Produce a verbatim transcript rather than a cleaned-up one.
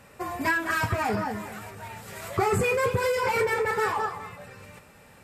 ng apple. Kung sino po yung unang naka